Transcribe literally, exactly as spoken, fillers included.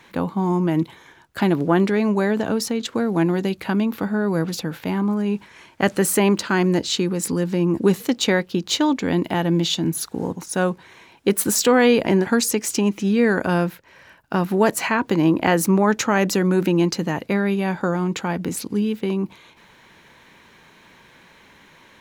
go home and kind of wondering where the Osage were, when were they coming for her, where was her family, at the same time that she was living with the Cherokee children at a mission school. So it's the story in her sixteenth year of of what's happening as more tribes are moving into that area. Her own tribe is leaving.